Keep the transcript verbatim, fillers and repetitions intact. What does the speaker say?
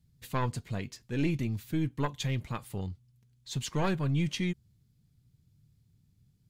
Farm to Plate, the leading food blockchain platform. Subscribe on YouTube.